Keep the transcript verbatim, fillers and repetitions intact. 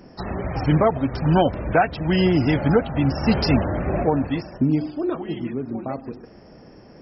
Zimbabwe to know that we have not been sitting on this.